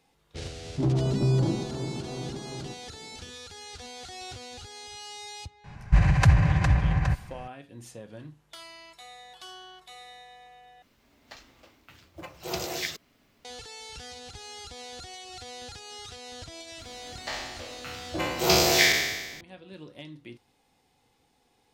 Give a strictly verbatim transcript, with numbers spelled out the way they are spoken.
Five and seven. We have a little end bit.